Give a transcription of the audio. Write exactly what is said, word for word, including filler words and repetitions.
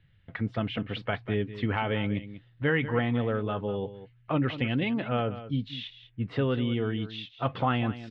consumption perspective to having very granular level understanding of each utility or each appliance